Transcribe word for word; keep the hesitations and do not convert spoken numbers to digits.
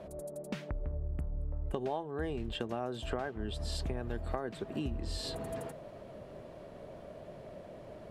The long range allows drivers to scan their cards with ease.